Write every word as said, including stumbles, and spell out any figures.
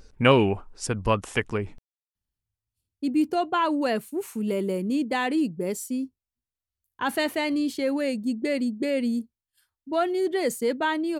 No, said Blood thickly. Ibi tó bá wu ẹ̀fúùfù lẹ̀lẹ̀ ní darí ìgbẹ́ sí. Afẹ́fẹ́ ní ṣewé igi gbérígbérí. Bónírèsé bá ní